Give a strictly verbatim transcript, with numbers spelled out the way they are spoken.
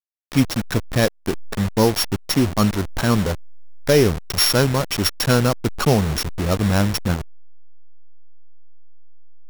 Petey Coquette that convulsed the two hundred pounder failed to so much as turn up the corners of the other man's mouth.